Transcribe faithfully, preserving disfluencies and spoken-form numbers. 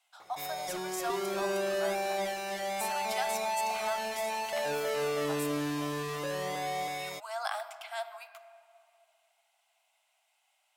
often as a result of the roadmap, so adjustments to how you think and feel must be made. You will and can reap